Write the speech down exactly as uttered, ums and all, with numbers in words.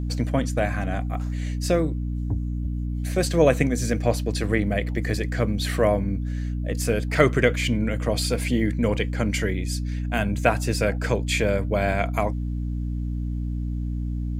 Interesting points there, Hannah. So, first of all, I think this is impossible to remake because it comes from, it's a co-production across a few Nordic countries, and that is a culture where I'll